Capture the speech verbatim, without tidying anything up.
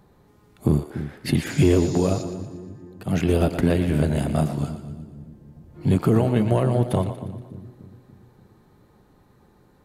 Oh, s'il fuyait au bois, quand je les rappelais, il venait à ma voix. Une colombe et moi longtemps.